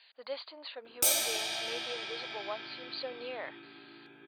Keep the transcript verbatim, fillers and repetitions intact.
The distance from human beings may be invisible once seems so near.